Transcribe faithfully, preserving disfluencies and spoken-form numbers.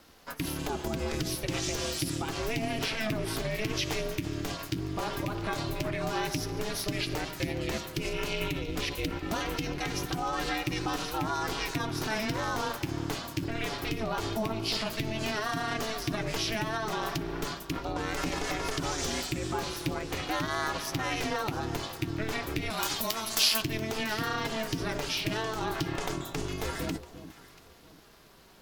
Тобой встретились под вечер светички, походка хмурилась, не слышно пение птички. Блондинка с троллями под зонтиком стояла, лепила, ой, что ты меня не замечала. Блондинка с троллями под зонтиком стояла, лепила, ой, что ты меня не замечала.